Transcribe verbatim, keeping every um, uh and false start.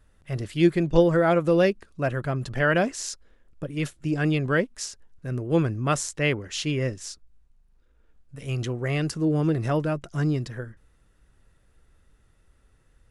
And if you can pull her out of the lake, let her come to paradise. But if the onion breaks, then the woman must stay where she is." The angel ran to the woman and held out the onion to her.